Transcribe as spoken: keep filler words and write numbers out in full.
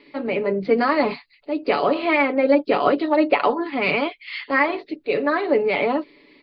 Mẹ mình sẽ nói là lấy chổi ha, đây lấy chổi chứ không phải lấy chậu nữa hả. Đấy kiểu nói mình vậy á.